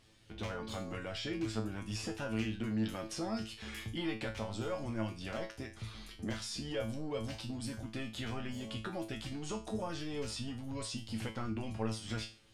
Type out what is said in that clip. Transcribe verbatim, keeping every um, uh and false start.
Tu es en train de me lâcher, nous sommes le lundi sept avril deux mille vingt-cinq, il est quatorze heures, on est en direct et merci à vous, à vous qui nous écoutez, qui relayez, qui commentez, qui nous encouragez aussi, vous aussi qui faites un don pour l'association.